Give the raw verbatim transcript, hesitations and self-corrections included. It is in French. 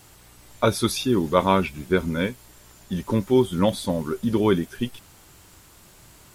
Associé au barrage du Verney, il compose l'ensemble hydroélectrique